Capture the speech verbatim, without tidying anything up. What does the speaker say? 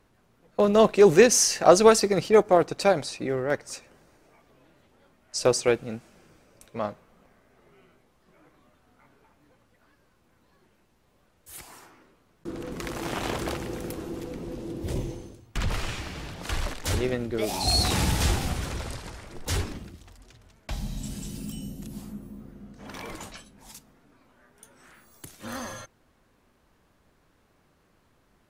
Oh no, kill this, otherwise you can hero power two times, you're wrecked. So threatening. Come on. Living goods.